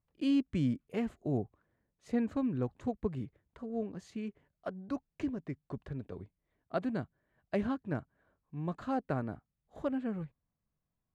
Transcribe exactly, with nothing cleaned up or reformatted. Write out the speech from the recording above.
E P F O ꯁꯦꯟꯐꯝ ꯂꯧꯊꯣꯛꯄꯒꯤ ꯊꯧꯑꯣꯡ ꯑꯁꯤ ꯑꯗꯨꯛꯀꯤ ꯃꯇꯤꯛ ꯀꯨꯞꯊꯅ ꯇꯧꯏ, ꯑꯗꯨꯅ ꯑꯩꯍꯥꯛꯅ ꯃꯈꯥ ꯇꯥꯅ ꯍꯣꯠꯅꯔꯔꯣꯏ ꯫